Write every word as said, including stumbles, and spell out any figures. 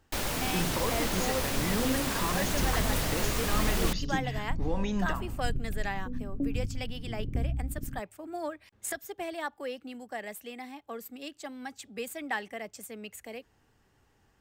बार लगाया, काफी फर्क नजर आया। तो वीडियो अच्छी लगेगी लाइक करें एंड सब्सक्राइब फॉर मोर। सबसे पहले आपको एक नींबू का रस लेना है और उसमें एक चम्मच बेसन डालकर अच्छे से मिक्स करें।